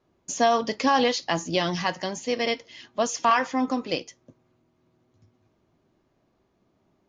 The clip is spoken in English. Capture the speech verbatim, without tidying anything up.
So the college, as Young had conceived it, was far from complete.